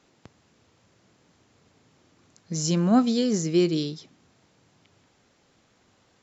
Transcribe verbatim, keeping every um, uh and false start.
зимовье зверей